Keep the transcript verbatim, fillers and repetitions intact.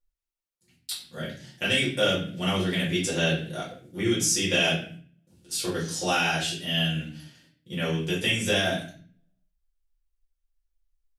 Right. I think uh, when I was working at Pizza Hut, uh, we would see that sort of clash in, you know, the things that